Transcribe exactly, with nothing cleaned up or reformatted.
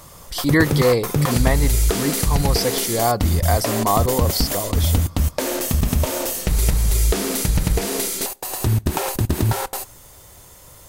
Peter Gay commended Greek homosexuality as a model of scholarship.